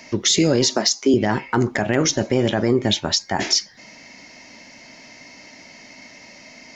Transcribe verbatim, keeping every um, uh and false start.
La construcció és bastida amb carreus de pedra ben desbastats.